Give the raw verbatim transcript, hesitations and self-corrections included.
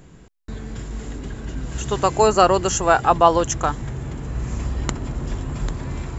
что такое зародышевая оболочка?